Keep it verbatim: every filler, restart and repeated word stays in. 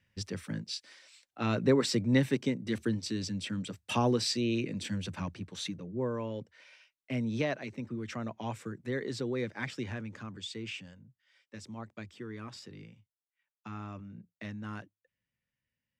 difference. Uh, there were significant differences in terms of policy, in terms of how people see the world. And yet, I think we were trying to offer there is a way of actually having conversation that's marked by curiosity um, and not